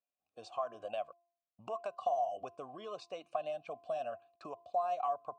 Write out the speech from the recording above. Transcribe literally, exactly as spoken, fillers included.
is harder than ever. Book a call with the Real Estate Financial Planner to apply our proprietary